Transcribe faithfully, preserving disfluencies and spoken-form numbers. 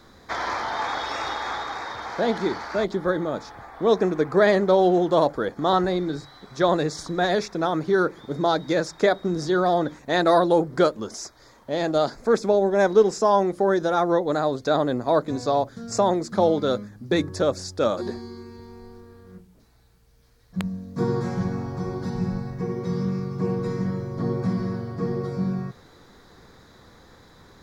Thank you. Thank you very much. Welcome to the Grand Ole Opry. My name is Johnny Smashed, and I'm here with my guests, Captain Zeron and Arlo Gutless. And uh, first of all, we're going to have a little song for you that I wrote when I was down in Arkansas. The song's called uh, Big Tough Stud.